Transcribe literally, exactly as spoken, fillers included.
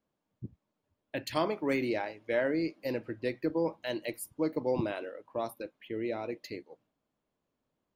Atomic radii vary in a predictable and explicable manner across the periodic table.